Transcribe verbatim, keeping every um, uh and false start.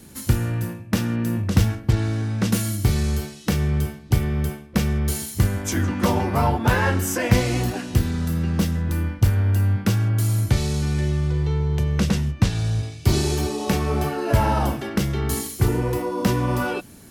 To go romancing.